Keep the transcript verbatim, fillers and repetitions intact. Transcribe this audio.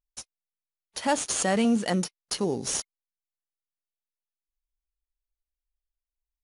Test settings and tools.